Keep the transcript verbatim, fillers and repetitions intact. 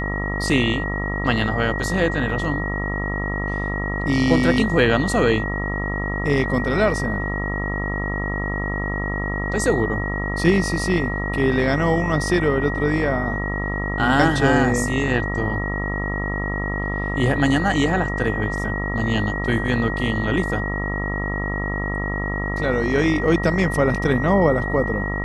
Sí, mañana juega P S G, tenés razón. ¿Contra quién Y juega? ¿No sabéis? eh, contra el Arsenal. ¿Estáis seguro? Sí, sí, sí, que le ganó uno a cero el otro día en cancha Ajá, de... cierto. Y es mañana y es a las tres, ¿viste? Mañana, estoy viendo aquí en la lista. Claro, y hoy, hoy también fue a las tres, ¿no? O a las cuatro.